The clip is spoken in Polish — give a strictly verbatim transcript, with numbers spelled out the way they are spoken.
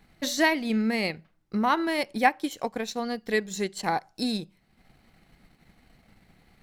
Jeżeli my mamy jakiś określony tryb życia i